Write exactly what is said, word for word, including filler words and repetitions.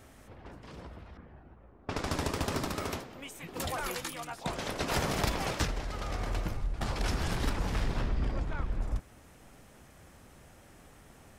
Missile de trois ennemis en approche.